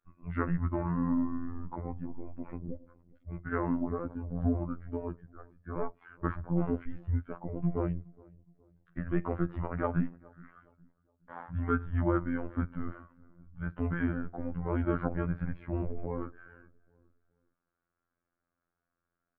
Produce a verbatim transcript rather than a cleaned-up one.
J'arrive dans le, comment dire, dans, dans son groupe. Mon père, euh, voilà, dit bonjour mon adjudant, et cetera, et cetera. Bah, je vous présente mon fils, il veut faire commando marine. Et le mec, en fait, il m'a regardé. Il m'a dit, ouais, mais en fait, euh, laisse tomber, euh, commando marine, là, je reviens des sélections, bon, euh,